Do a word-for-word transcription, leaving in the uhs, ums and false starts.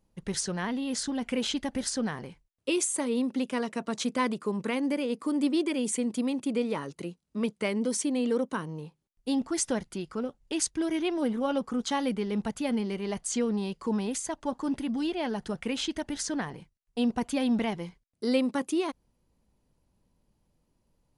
personali e sulla crescita personale. Essa implica la capacità di comprendere e condividere i sentimenti degli altri, mettendosi nei loro panni. In questo articolo esploreremo il ruolo cruciale dell'empatia nelle relazioni e come essa può contribuire alla tua crescita personale. Empatia in breve. L'empatia